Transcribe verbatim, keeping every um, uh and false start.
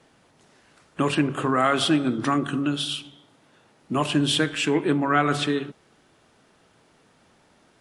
not in carousing and drunkenness, not in sexual immorality,